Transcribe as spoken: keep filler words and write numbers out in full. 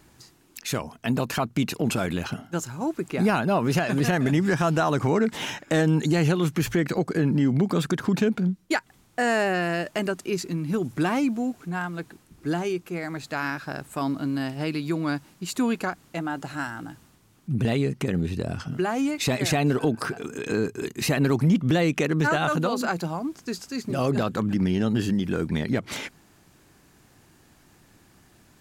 Zo, en dat gaat Piet ons uitleggen. Dat hoop ik, ja. Ja, nou, we zijn, we zijn benieuwd. We gaan het dadelijk horen. En jij zelf bespreekt ook een nieuw boek, als ik het goed heb. Ja, uh, en dat is een heel blij boek, namelijk Blije Kermisdagen van een uh, hele jonge historica, Emma de Hane. Blije Kermisdagen. Blije kermisdagen. Zijn er ook, uh, zijn er ook niet blije kermisdagen nou, dat dan? Dat was uit de hand, dus dat is niet... Nou, dat op die manier, dan is het niet leuk meer. Ja.